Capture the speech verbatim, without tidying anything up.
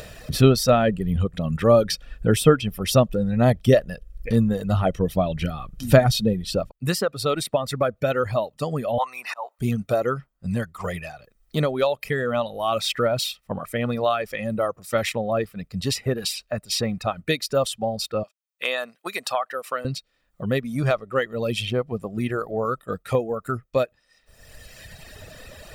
suicide, getting hooked on drugs. They're searching for something. They're not getting it in the, in the high-profile job. Fascinating stuff. This episode is sponsored by BetterHelp. Don't we all need help being better? And they're great at it. You know, we all carry around a lot of stress from our family life and our professional life, and it can just hit us at the same time. Big stuff, small stuff. And we can talk to our friends, or maybe you have a great relationship with a leader at work or a coworker, but